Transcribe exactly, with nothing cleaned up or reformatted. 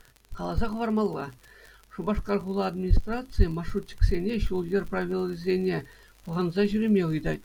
Каласа хӑвармалла: Шупашкар хула администрацийӗ маршрутчиксене ҫул йӗр правилисене пӑлханса ҫӳреме ыйтать.